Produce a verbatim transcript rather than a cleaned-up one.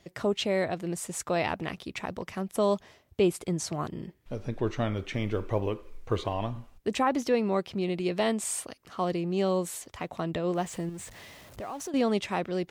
co-chair of the Missisquoi Abenaki Tribal Council based in Swanton. I think we're trying to change our public persona. The tribe is doing more community events like holiday meals, taekwondo lessons. They're also the only tribe really